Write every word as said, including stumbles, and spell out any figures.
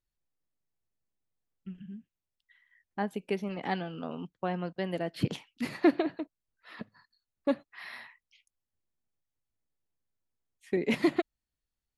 Ujú. Así que sin, ah, no, no podemos vender a Chile. Sí.